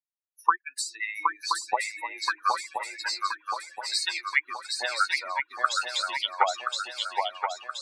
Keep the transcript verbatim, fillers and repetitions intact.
frequency, wavelengths, and frequencies, see if we can tell ourselves.